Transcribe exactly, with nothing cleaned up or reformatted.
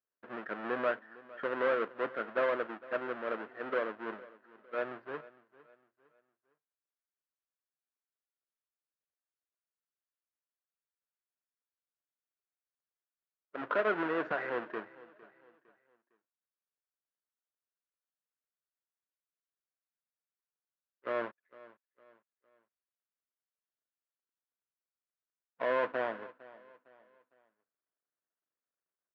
مكلمة شغل هو يربطك ده، ولا بيتكلم ولا بيحل ولا بيرمي. فاهم ازاي؟ مكرر من ايه صحيح انت؟ اه اه فاهم.